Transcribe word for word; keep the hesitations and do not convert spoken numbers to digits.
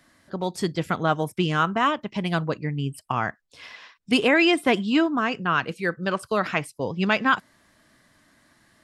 to different levels beyond that, depending on what your needs are. The areas that you might not, if you're middle school or high school, you might not